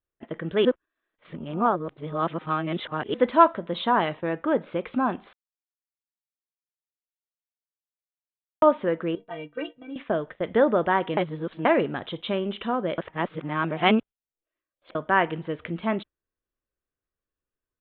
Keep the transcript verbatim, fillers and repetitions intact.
The complete singing all of the love of Hong and Shwati, the talk of the Shire for a good six months. Also agreed by a great many folk that Bilbo Baggins is very much a changed hobbit, as in Amber Hen. Still Baggins is content.